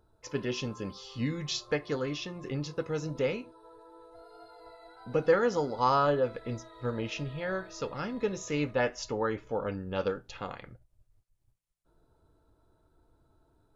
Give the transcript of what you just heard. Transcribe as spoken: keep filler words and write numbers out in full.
expeditions and huge speculations into the present day. But there is a lot of information here, so I'm going to save that story for another time.